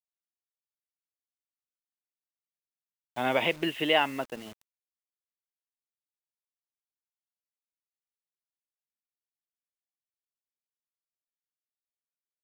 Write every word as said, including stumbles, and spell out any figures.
انا بحب الفيليه عامه يعني.